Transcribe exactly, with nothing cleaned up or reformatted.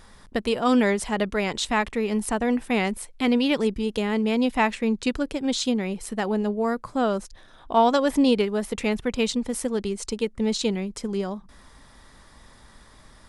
But the owners had a branch factory in southern France and immediately began manufacturing duplicate machinery so that when the war closed, all that was needed was the transportation facilities to get the machinery to Lille.